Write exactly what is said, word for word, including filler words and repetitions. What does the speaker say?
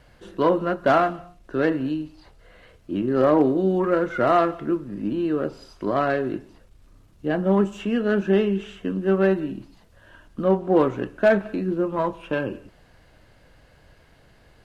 словно танк творить, или Лаура жар любви восславить. Я научила женщин говорить, но, Боже, как их замолчали.